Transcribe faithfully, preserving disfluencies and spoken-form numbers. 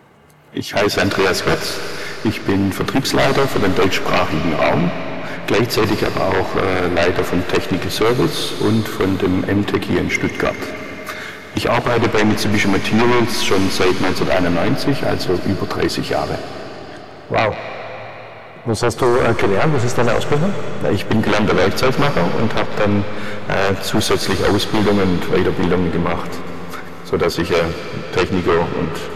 Ich heiße Andreas Götz, ich bin Vertriebsleiter für den deutschsprachigen Raum, gleichzeitig aber auch äh, Leiter vom Technical Service und von dem M Tech hier in Stuttgart. Ich arbeite bei Mitsubishi Materials schon seit neunzehnhunderteinundneunzig, also über dreißig Jahre. Wow. Was hast du äh, gelernt? Was ist deine Ausbildung? Ich bin gelernter Werkzeugmacher und habe dann äh, zusätzlich Ausbildungen und Weiterbildungen gemacht, sodass ich äh, Techniker und